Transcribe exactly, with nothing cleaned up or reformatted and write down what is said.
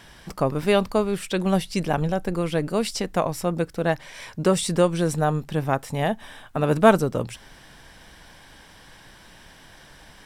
Wyjątkowy, wyjątkowy w szczególności dla mnie, dlatego że goście to osoby, które dość dobrze znam prywatnie, a nawet bardzo dobrze.